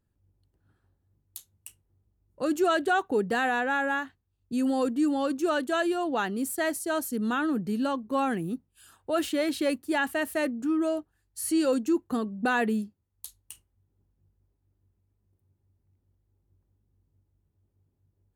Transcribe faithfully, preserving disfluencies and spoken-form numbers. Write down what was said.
Ojú ọjọ́ kò dára rárá. Ìwọ̀n òdiwọ̀n ojú ọjọ́ yóò wà ní Sẹ́lsíọ́sì márùndínlọ́gọ́rin. Ó ṣeé ṣe kí afẹ́fẹ́ dúró sí ojú kan gbári.